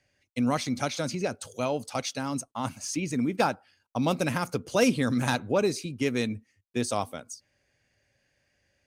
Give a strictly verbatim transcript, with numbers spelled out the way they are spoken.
in rushing touchdowns. He's got twelve touchdowns on the season. We've got a month and a half to play here, Matt. What has he given this offense?